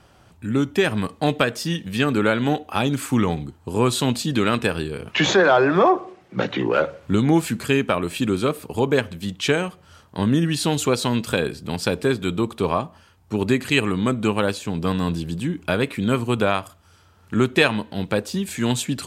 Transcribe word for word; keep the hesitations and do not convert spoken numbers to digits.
Le terme empathie vient de l'allemand Einfühlung, ressenti de l'intérieur. Tu sais l'allemand ? Bah tu vois. Le mot fut créé par le philosophe Robert Witscher en mille huit cent soixante-treize dans sa thèse de doctorat pour décrire le mode de relation d'un individu avec une œuvre d'art. Le terme empathie fut ensuite